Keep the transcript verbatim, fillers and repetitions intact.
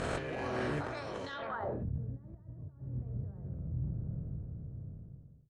Okay, now what?